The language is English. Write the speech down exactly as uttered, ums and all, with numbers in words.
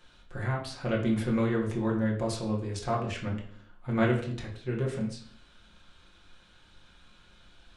Perhaps, had I been familiar with the ordinary bustle of the establishment, I might have detected a difference.